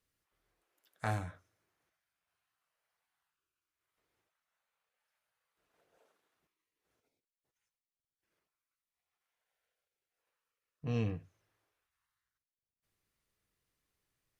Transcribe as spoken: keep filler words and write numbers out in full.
Ah, hum,